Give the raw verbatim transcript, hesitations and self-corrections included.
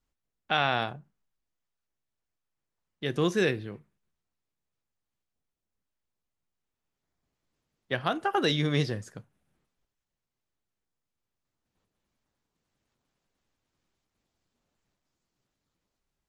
ああ、いや、同世代でしょ。いや、ハンターハンター有名じゃないですか。